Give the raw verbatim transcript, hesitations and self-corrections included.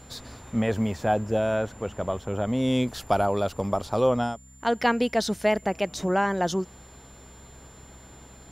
més missatges pues, cap als seus amics, paraules com Barcelona. El canvi que ha sofert aquest solar en les últimes